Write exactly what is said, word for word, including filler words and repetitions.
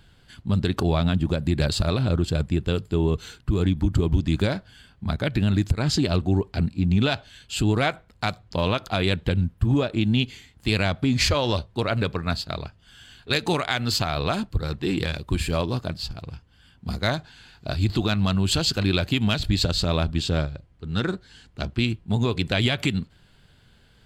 Menteri Keuangan juga tidak salah, harus hati tetu dua ribu dua puluh tiga. Maka dengan literasi Al-Quran inilah surat At-Tolak ayat dan dua ini terapi, insya Allah Quran tidak pernah salah. Le Quran salah berarti ya Gusti Allah kan salah. Maka uh, hitungan manusia sekali lagi Mas bisa salah bisa benar, tapi monggo kita yakin